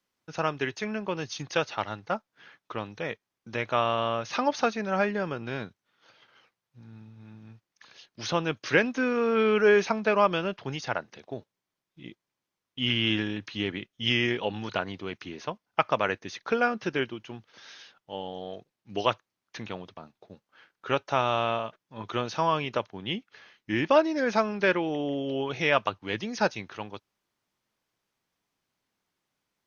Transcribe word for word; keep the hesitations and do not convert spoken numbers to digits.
사람들이 찍는 거는 진짜 잘한다? 그런데 내가 상업 사진을 하려면은 음, 우선은 브랜드를 상대로 하면은 돈이 잘 안 되고 이, 일 비에 비- 일 업무 난이도에 비해서 아까 말했듯이 클라이언트들도 좀 어, 뭐 같은 경우도 많고 그렇다 어, 그런 상황이다 보니 일반인을 상대로 해야 막 웨딩 사진 그런 것